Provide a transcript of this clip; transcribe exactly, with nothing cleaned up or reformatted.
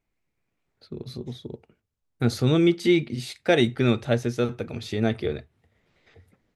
そうそうそう。その道しっかり行くの大切だったかもしれないけどね。